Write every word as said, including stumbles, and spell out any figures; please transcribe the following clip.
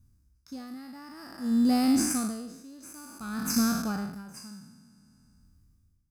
Canada र England सधैँ शीर्ष पाँचमा परेका छन्।